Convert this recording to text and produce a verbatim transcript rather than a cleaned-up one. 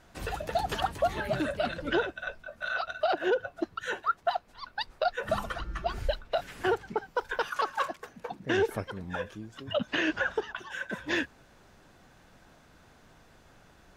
You fucking monkeys.